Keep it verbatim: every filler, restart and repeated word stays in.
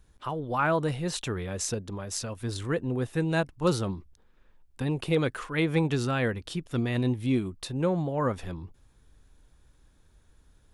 How wild a history, I said to myself, is written within that bosom. Then came a craving desire to keep the man in view, to know more of him.